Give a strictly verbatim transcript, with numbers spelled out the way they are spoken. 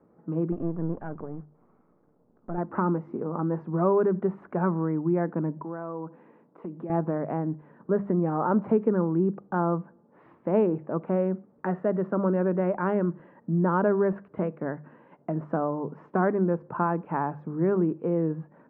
maybe even the ugly. But I promise you, on this road of discovery, we are going to grow together. And listen, y'all, I'm taking a leap of faith, okay? I said to someone the other day, I am not a risk taker. And so starting this podcast really is